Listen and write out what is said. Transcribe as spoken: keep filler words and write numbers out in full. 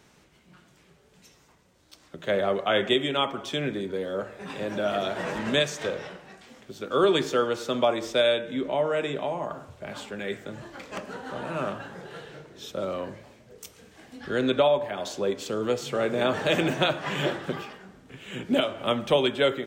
Okay, I, I gave you an opportunity there, and uh, you missed it. Because the early service, somebody said, you already are, Pastor Nathan. Wow. So, you're in the doghouse late service right now. and uh, No, I'm totally joking.